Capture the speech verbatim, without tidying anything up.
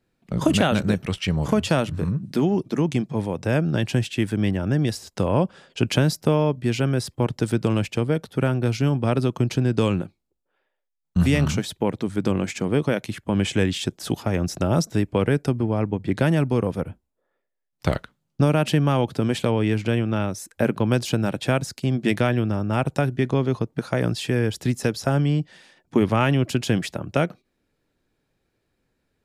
Chociażby. Na, najprościej mówiąc. Chociażby. Mhm. Dru, drugim powodem, najczęściej wymienianym, jest to, że często bierzemy sporty wydolnościowe, które angażują bardzo kończyny dolne. Mhm. Większość sportów wydolnościowych, o jakich pomyśleliście słuchając nas do tej pory, to było albo bieganie, albo rower. Tak. No raczej mało kto myślał o jeżdżeniu na ergometrze narciarskim, bieganiu na nartach biegowych, odpychając się tricepsami, pływaniu czy czymś tam, tak?